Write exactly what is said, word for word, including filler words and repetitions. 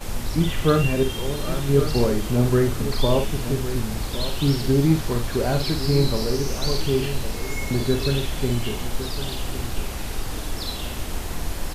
Each firm had its own army of boys, numbering from twelve to fifteen, whose duties were to ascertain the latest quotations in the different exchanges.